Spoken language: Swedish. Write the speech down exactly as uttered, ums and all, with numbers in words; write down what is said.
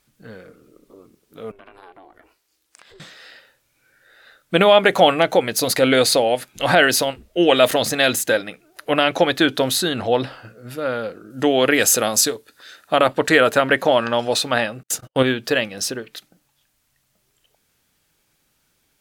under den här dagen. Men nu har amerikanerna kommit som ska lösa av och Harrison ålar från sin eldställning. Och när han kommit utom synhåll, då reser han sig upp. Han rapporterar till amerikanerna om vad som har hänt och hur terrängen ser ut.